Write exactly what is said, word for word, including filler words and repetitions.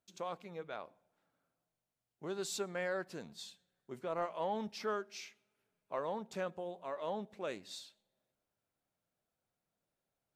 talking about. We're the Samaritans. We've got our own church, our own temple, our own place.